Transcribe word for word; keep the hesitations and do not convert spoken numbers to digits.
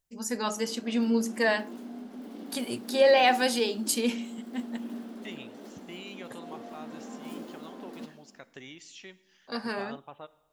Se você gosta desse tipo de música que, que eleva a gente. Sim, sim, eu tô numa fase assim que eu não tô ouvindo música triste. Uhum. Ano passado